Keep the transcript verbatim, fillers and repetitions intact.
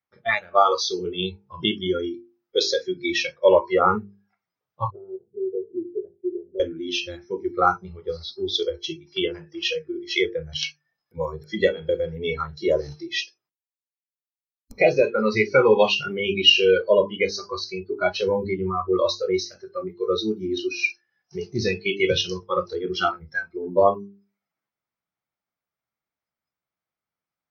erre válaszolni a bibliai összefüggések alapján, ahol az új szövetségen belül is fogjuk látni, hogy az ószövetségi kijelentésekből is érdemes majd figyelembe venni néhány kijelentést. A kezdetben azért felolvasnám mégis alapige szakaszként Lukács evangéliumából azt a részletet, amikor az Úr Jézus még tizenkét évesen ott maradt a jeruzsálemi templomban.